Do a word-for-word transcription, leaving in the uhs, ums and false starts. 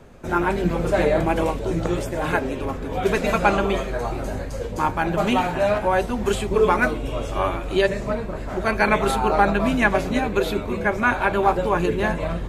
Nanganin dong saya, belum ada waktu untuk istirahat gitu waktu itu. Tiba-tiba pandemi, ma pandemi, wah itu bersyukur banget. Uh, ya bukan karena bersyukur pandeminya, maksudnya bersyukur karena ada waktu akhirnya